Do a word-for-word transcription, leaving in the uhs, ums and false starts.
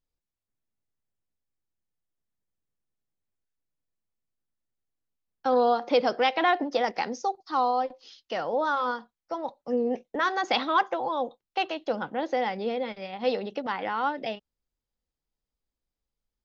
Ừ, thì thật ra cái đó cũng chỉ là cảm xúc thôi, kiểu ờ, có một ừ, nó nó sẽ hot đúng không, cái cái trường hợp đó sẽ là như thế này nè, ví dụ như cái bài đó đang